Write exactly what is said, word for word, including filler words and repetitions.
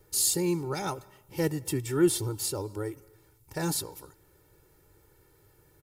same route headed to Jerusalem to celebrate Passover.